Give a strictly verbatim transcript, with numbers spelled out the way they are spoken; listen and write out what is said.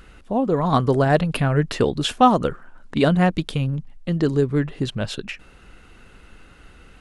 Farther on, the lad encountered Tilda's father, the unhappy king, and delivered his message.